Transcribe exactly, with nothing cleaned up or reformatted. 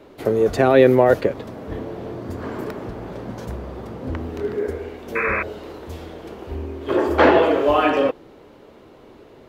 from the Italian market.